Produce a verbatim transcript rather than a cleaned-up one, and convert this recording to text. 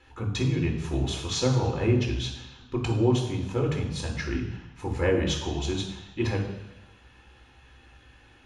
continued in force for several ages, but towards the thirteenth century, for various causes, it had